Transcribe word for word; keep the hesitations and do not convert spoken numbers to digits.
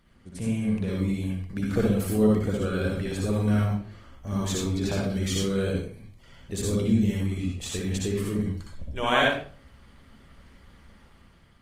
the team that we be putting forward because we're at the F B S level now. Um, so we just have to make sure that this whole game we stay mistake free. You know, I